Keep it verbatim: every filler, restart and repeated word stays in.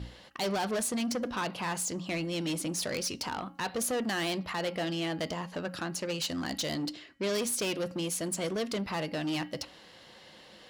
I love listening to the podcast and hearing the amazing stories you tell. Episode nine, Patagonia, the death of a conservation legend, really stayed with me since I lived in Patagonia at the time.